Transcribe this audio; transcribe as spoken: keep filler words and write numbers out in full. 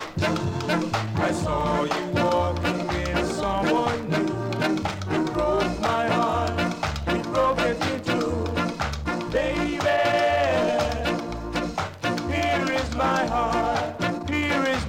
I saw you walking with someone new. You broke my heart, you broke it in two. Baby, here is my heart, here is